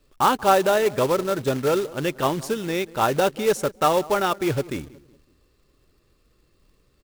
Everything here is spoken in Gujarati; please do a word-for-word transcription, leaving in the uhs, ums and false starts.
આ કાયદાએ ગવર્નર જનરલ અને કાઉન્સિલને કાયદાકીય સત્તાઓ પણ આપી હતી.